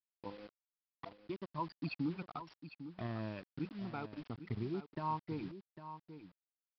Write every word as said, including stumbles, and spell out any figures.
Jedenfalls ist mir aus, ist mir äh, Greta, Greta,